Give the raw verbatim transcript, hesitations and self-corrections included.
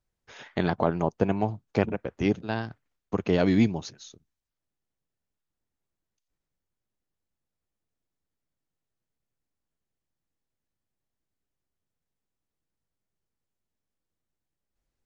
en la cual no tenemos que repetirla porque ya vivimos eso.